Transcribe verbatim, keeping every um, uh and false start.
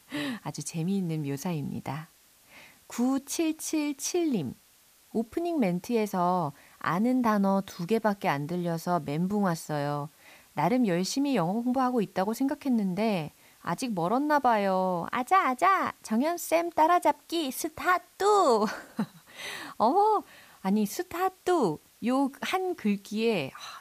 아주 재미있는 묘사입니다. 구칠칠칠님. 오프닝 멘트에서 아는 단어 두 개밖에 안 들려서 멘붕 왔어요. 나름 열심히 영어 공부하고 있다고 생각했는데 아직 멀었나 봐요. 아자 아자 정연쌤 따라잡기 스타뚜. 어머 아니 스타뚜 요 한 글귀에